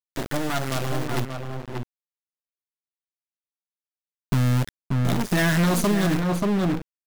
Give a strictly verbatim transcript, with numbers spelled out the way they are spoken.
احنا وصلنا وصلنا